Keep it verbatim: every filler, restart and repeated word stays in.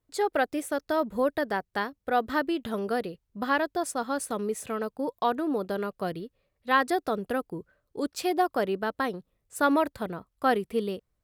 ପାଞ୍ଚ ପ୍ରତିଶତ ଭୋଟଦାତା ପ୍ରଭାବୀ ଢଙ୍ଗରେ ଭାରତ ସହ ସମ୍ମିଶ୍ରଣକୁ ଅନୁମୋଦନ କରି ରାଜତନ୍ତ୍ରକୁ ଉଚ୍ଛେଦ କରିବା ପାଇଁ ସମର୍ଥନ କରିଥିଲେ ।